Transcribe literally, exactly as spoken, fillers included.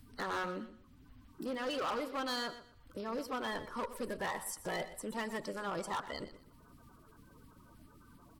Um, you know, you always want to, you always want to hope for the best, but sometimes that doesn't always happen.